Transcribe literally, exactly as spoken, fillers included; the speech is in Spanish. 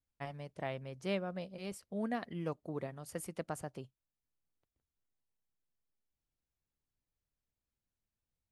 Tráeme, tráeme, llévame. Es una locura. No sé si te pasa a ti.